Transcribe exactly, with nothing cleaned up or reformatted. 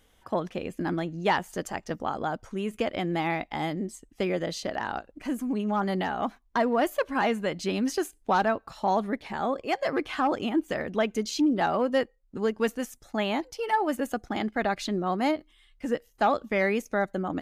cold case. And I'm like, yes, Detective Lala, please get in there and figure this shit out because we want to know. I was surprised that James just flat out called Raquel and that Raquel answered. Like, did she know that, like, was this planned? You know, was this a planned production moment? Because it felt very spur of the moment.